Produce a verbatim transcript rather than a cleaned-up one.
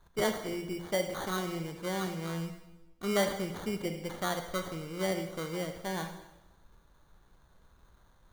Yesterday he said to find in the drawing room, unless he suited beside a person ready for real attack.